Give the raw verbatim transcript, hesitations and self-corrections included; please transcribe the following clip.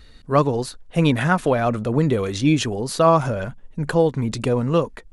Ruggles, hanging halfway out of the window as usual, saw her and called me to go and look.